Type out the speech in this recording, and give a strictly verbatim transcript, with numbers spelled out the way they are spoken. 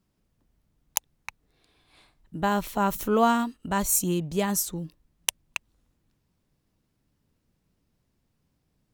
Bafafloa base biaso.